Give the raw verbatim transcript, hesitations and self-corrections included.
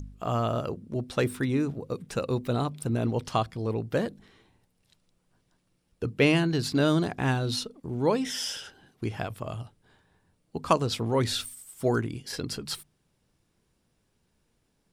uh, we'll play for you to open up, and then we'll talk a little bit. The band is known as Royce. We have, uh, we'll call this Royce forty since it's